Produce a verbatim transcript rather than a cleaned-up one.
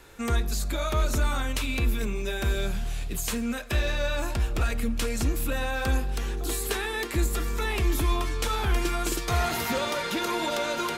Like the scars aren't even there. It's in the air, like a blazing flare. Don't stare, cause the flames will burn us. I thought you were the